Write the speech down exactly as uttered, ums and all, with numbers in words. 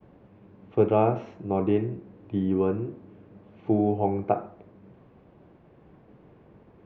Firdaus Nordin Lee Wen Foo Hong Tatt